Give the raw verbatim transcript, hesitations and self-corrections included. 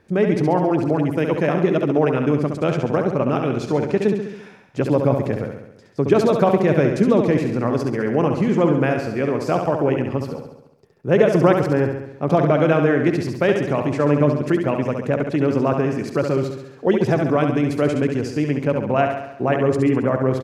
Maybe tomorrow morning's the morning you think, okay, I'm getting up in the morning, I'm doing something special for breakfast, but I'm not going to destroy the kitchen. Just Love Coffee Cafe. So Just Love Coffee Cafe, two locations in our listening area, one on Hughes Road in Madison, the other on South Parkway in Huntsville. They got some breakfast, man. I'm talking about go down there and get you some fancy coffee. Charlene calls it the treat coffees, like the cappuccinos, the lattes, the espressos, or you just have them grind the beans fresh and make you a steaming cup of black, light roast, medium, or dark roast